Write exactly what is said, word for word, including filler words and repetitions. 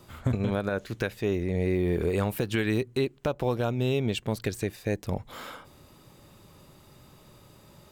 Voilà, tout à fait. Et, et en fait, je l'ai pas programmée, mais je pense qu'elle s'est faite en...